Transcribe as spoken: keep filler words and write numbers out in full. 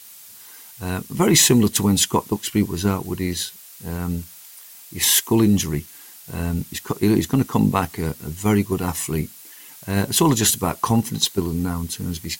Uh, very similar to when Scott Duxbury was out with his um, his skull injury. Um, he's, he's going to come back a, a very good athlete. Uh, it's all just about confidence building now in terms of his